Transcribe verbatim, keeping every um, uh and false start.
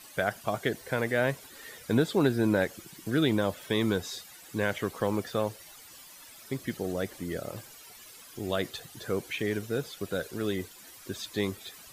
back pocket kind of guy. And this one is in that really now famous natural chrome excel. I think people like the uh, light taupe shade of this with that really distinct